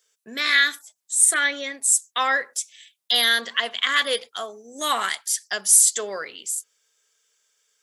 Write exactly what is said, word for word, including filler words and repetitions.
math, science, art, and I've added a lot of stories.